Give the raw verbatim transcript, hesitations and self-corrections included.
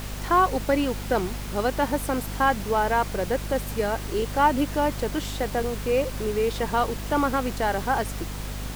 यथा उपरि उक्तं, भवतः संस्थाद्वारा प्रदत्तस्य एकाधिक चतुःशतंके निवेशः उत्तमः विचारः अस्ति।